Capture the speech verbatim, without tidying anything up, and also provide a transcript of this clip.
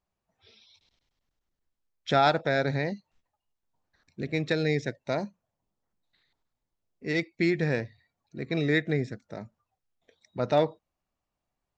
चार पैर है लेकिन चल नहीं सकता। एक पीठ है लेकिन लेट नहीं सकता। बताओ।